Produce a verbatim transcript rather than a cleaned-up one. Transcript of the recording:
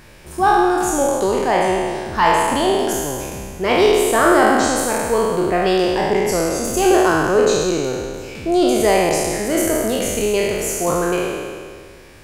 Флагманов эс эм эл только один – HiScreen икс ноль. Новик – самый обычный смартфон под управлением операционной системы Android четыре ноль. Ни дизайнерских изысков, ни экспериментов с формами.